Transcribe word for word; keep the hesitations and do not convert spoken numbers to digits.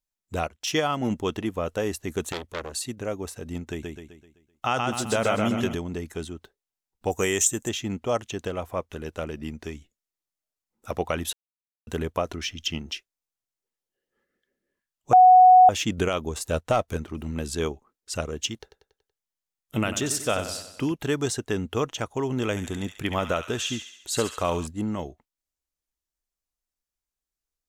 Dar ce am împotriva ta este că ți-ai părăsit dragostea dintâi. Adu-ți dar aminte de unde ai căzut. Pocăiește-te și întoarce-te la faptele tale dintâi. Apocalipsa patru și cinci. Și dragostea ta pentru Dumnezeu s-a răcit? În acest caz, tu trebuie să te întorci acolo unde l-ai întâlnit prima dată și să-l cauți din nou.